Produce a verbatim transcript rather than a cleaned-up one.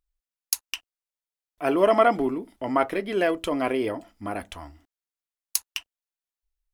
Aluora marambulu omakre gi lew tong' ariyo maratong'.